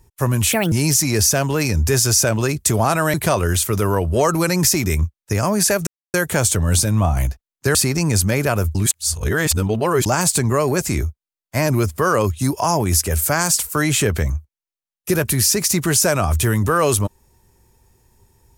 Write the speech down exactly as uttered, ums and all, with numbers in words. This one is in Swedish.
From ensuring easy assembly and disassembly to honoring colors for their award-winning seating, they always have their customers in mind. Their seating is made out of blue, so you're last and grow with you. And with Burrow, you always get fast, free shipping. Get up to sixty percent off during Burrow's